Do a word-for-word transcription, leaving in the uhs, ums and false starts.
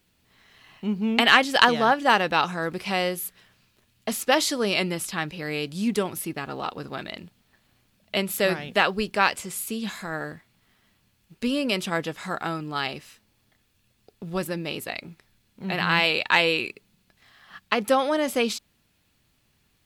Mm-hmm. And I just, I yeah. loved that about her because especially in this time period, you don't see that a lot with women. And so right. that we got to see her being in charge of her own life was amazing. Mm-hmm. And I, I, I don't want to say she,